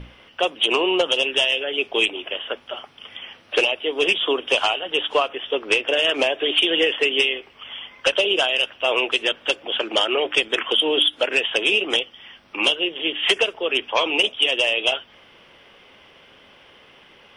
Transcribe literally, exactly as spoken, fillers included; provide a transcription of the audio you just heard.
कब जुनून में बदल जाएगा ये कोई नहीं कह सकता। चुनाचे वही सूरत हाल है जिसको आप इस वक्त देख रहे हैं। मैं तो इसी वजह से ये कतई राय रखता हूं कि जब तक मुसलमानों के बिलखुसूस बर्रे सगीर में मज़हबी फिक्र को रिफॉर्म नहीं किया जाएगा,